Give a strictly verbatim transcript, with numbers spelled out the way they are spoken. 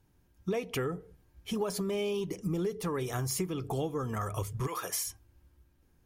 Later, he was made military and civil governor of Bruges.